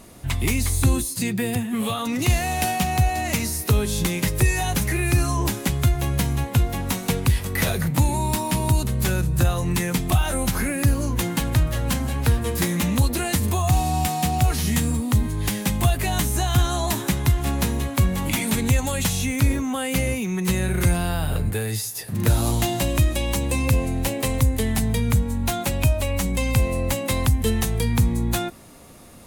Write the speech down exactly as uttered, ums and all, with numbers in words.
Иисус, тебе во мне источник ты открыл, как будто дал мне пару крыл. Ты мудрость Божью показал, и в немощи моей мне радость дал.